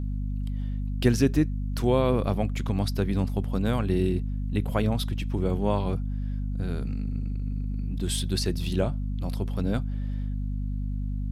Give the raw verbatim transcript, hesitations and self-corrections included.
Quelles étaient, toi, avant que tu commences ta vie d'entrepreneur, les, les croyances que tu pouvais avoir euh, de, ce, de cette vie-là, d'entrepreneur ?